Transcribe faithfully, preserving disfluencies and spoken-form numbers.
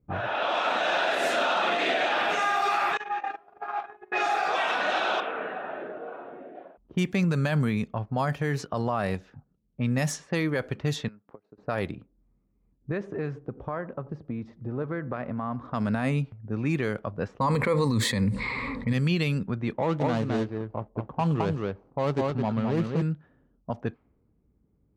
Keeping the memory of martyrs alive, a necessary repetition for society. This is the part of the speech delivered by Imam Khamenei, the leader of the Islamic Revolution, in a meeting with the organizers of the Congress for the commemoration of the